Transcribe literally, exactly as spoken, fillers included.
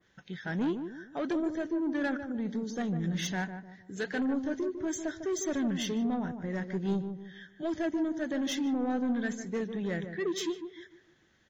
حقیقاني او د معتادینو د راټولېدو ځایونه نشته، ځکه معتادین په سختۍ سره نشهیي مواد پیدا کوي. معتادینو ته د نشهیي موادو نه رسېدل دوی اړ کړي چې